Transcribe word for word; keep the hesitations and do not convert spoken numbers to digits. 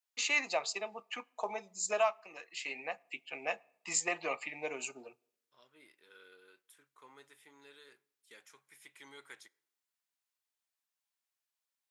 Bir şey diyeceğim. Senin bu Türk komedi dizileri hakkında şeyin ne? Fikrin ne? Dizileri diyorum. Filmleri özür dilerim. Abi e, Türk komedi filmleri ya çok bir fikrim yok açık.